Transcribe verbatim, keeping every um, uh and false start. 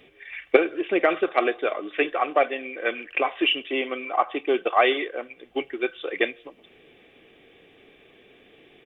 Das ist eine ganze Palette. Also es fängt an bei den ähm, klassischen Themen, Artikel drei ähm, im Grundgesetz zu ergänzen.